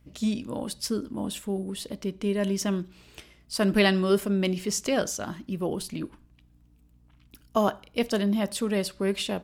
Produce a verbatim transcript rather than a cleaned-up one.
energi, vores tid, vores fokus, at det er det, der ligesom sådan på en eller anden måde får manifesteret sig i vores liv. Og efter den her to-dages workshop,